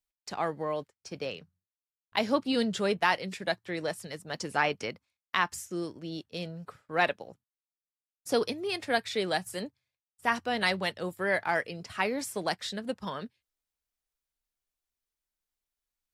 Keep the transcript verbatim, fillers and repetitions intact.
to our world today. I hope you enjoyed that introductory lesson as much as I did. Absolutely incredible. So in the introductory lesson, Sapa and I went over our entire selection of the poem.